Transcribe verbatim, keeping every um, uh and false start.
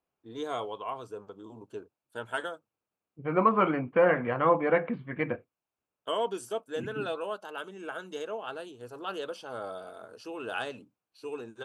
ليها وضعها زي ما بيقولوا كده، فاهم حاجة؟ ده ده مصدر الانتاج، يعني هو بيركز في كده. اه بالظبط، لان انا لو روقت على العميل اللي عندي هيروق عليا، هيطلع لي يا باشا شغل عالي، شغل ان